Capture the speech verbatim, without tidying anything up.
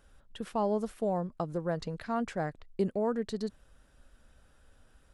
to follow the form of the renting contract in order to determine